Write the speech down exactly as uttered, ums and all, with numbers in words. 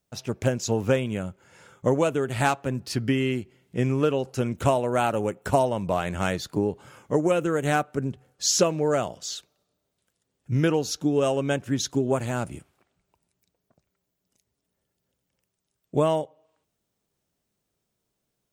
Pennsylvania, or whether it happened to be in Littleton, Colorado at Columbine High School, or whether it happened somewhere else, middle school, elementary school, what have you. Well,